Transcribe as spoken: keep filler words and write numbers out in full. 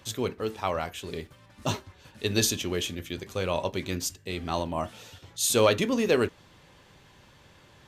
Just go in Earth Power, actually, in this situation if you're the Claydol up against a Malamar. So I do believe that...